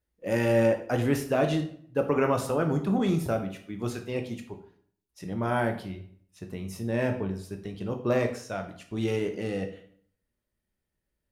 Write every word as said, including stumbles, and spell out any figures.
eh, a diversidade da programação é muito ruim, sabe, tipo, e você tem aqui, tipo, Cinemark, você tem Cinépolis, você tem Kinoplex, sabe, tipo, e é é